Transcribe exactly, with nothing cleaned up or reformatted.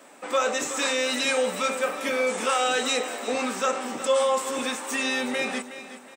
Pas d'essayer, on veut faire que grailler. On nous a tout le temps sous-estimé.